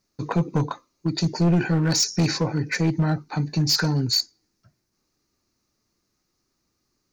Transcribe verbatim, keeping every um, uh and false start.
a cookbook, which included her recipe for her trademark pumpkin scones.